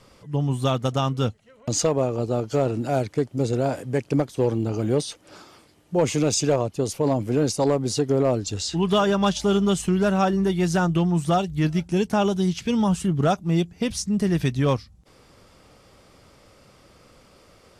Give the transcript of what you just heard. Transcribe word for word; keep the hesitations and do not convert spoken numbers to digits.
Domuzlar dadandı. Sabaha kadar karın erkek mesela beklemek zorunda kalıyoruz. Boşuna silah atıyoruz falan filan, işte alabilsek öyle alacağız. Uludağ yamaçlarında sürüler halinde gezen domuzlar girdikleri tarlada hiçbir mahsul bırakmayıp hepsini telef ediyor.